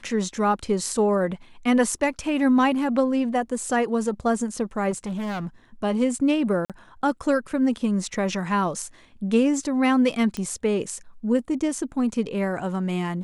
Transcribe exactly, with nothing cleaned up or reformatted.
Archers dropped his sword, and a spectator might have believed that the sight was a pleasant surprise to him, but his neighbor, a clerk from the king's treasure house, gazed around the empty space with the disappointed air of a man